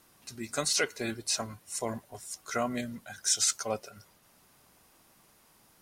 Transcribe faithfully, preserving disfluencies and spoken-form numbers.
To be constructed with some form of chromium exoskeleton.